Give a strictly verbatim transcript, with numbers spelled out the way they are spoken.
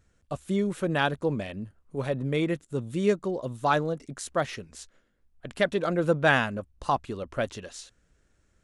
A few fanatical men, who had made it the vehicle of violent expressions, had kept it under the ban of popular prejudice.